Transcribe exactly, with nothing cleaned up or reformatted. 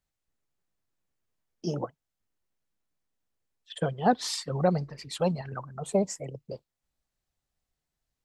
Y bueno, soñar, seguramente si sueñan, lo que no sé es el qué.